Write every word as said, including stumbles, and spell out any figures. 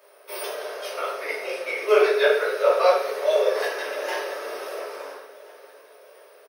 You look different, though.